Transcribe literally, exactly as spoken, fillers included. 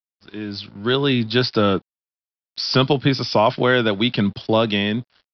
is really just a simple piece of software that we can plug in